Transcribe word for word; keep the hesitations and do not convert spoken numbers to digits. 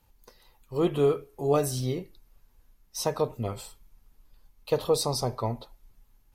Rue de Oisier, cinquante-neuf, quatre cent cinquante